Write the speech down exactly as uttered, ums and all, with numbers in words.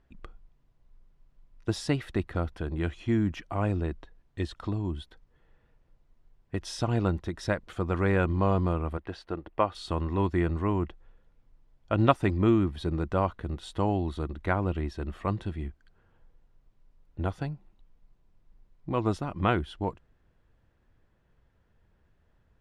The safety curtain, your huge eyelid, is closed. It's silent except for the rare murmur of a distant bus on Lothian Road, and nothing moves in the darkened stalls and galleries in front of you. Nothing? Well, there's that mouse. What?